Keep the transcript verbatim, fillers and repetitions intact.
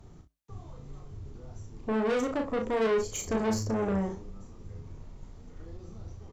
Не вижу, как вы планируете четырнадцатого мая.